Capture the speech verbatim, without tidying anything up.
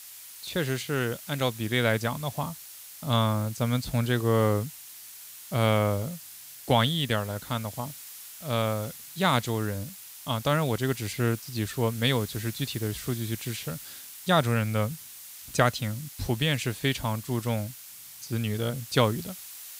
确实是按照比例来讲的话，嗯、呃，咱们从这个呃广义一点来看的话，呃，亚洲人啊，当然我这个只是自己说，没有就是具体的数据去支持。亚洲人的家庭普遍是非常注重子女的教育的，